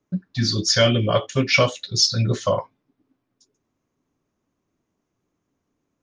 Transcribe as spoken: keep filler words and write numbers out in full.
Die soziale Marktwirtschaft ist in Gefahr.